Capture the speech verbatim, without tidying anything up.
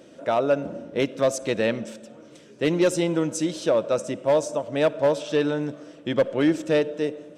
Gallen etwas gedämpft. Denn wir sind uns sicher, dass die Post noch mehr Poststellen überprüft hätte,